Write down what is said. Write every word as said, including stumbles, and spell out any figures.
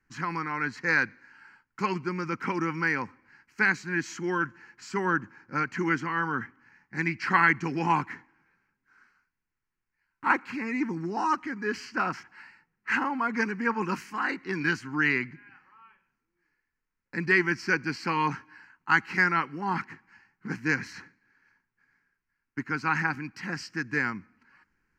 his helmet on his head, clothed him with a coat of mail, fastened his sword, sword uh, to his armor, and he tried to walk. I can't even walk in this stuff. How am I going to be able to fight in this rig? And David said to Saul, I cannot walk with this because I haven't tested them.